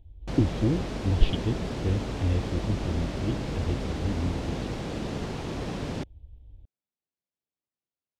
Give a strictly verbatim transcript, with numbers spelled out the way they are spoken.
Au fond, l'architecte sert à être en conformité avec la réglementation.